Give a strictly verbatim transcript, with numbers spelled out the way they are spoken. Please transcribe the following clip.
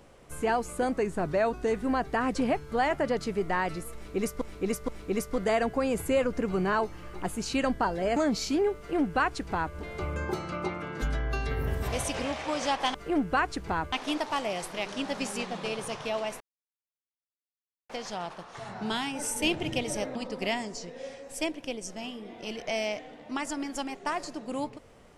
O Santa Isabel teve uma tarde repleta de atividades. Eles, eles, eles puderam conhecer o tribunal, assistiram palestras, um lanchinho e um bate-papo. Esse grupo já está e um bate-papo. Na quinta palestra, é a quinta visita deles aqui ao S T J. Mas sempre que eles é muito grande, sempre que eles vêm, ele, é, mais ou menos a metade do grupo